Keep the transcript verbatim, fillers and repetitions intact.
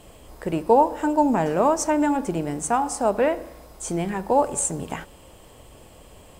그리고 한국말로 설명을 드리면서 수업을 진행하고 있습니다.